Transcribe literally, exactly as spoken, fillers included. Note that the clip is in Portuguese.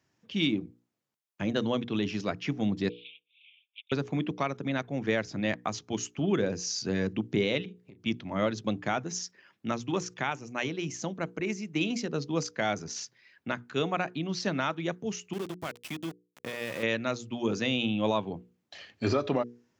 Que, ainda no âmbito legislativo, vamos dizer, a coisa ficou muito clara também na conversa, né? As posturas é, do P L, repito, maiores bancadas, nas duas casas, na eleição para a presidência das duas casas, na Câmara e no Senado, e a postura do partido é, é, nas duas, hein, Olavo? Exato, Marcos.